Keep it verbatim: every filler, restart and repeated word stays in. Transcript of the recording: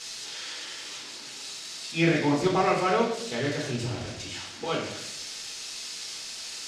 Y reconoció Pablo Alfaro que había que agilizar la planchilla. Bueno,